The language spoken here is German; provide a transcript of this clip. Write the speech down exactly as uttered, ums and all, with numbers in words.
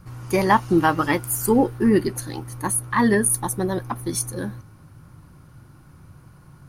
Der Lappen war bereits so ölgetränkt, dass alles, was man damit abwischte